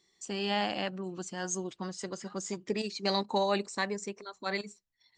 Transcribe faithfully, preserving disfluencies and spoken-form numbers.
Você é é blue, você é azul, como se você fosse triste, melancólico, sabe. Eu sei que lá fora eles